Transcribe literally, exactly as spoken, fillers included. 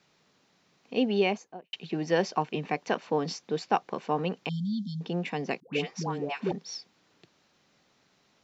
A B S urged users of infected phones to stop performing any banking transactions on their phones